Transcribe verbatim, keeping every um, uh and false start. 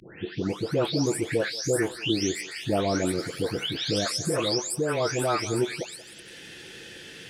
Ja kumminkin se peruskivi ja lainanmuutosprosessissa. Ja siellä on ollut sellaisen aikaisen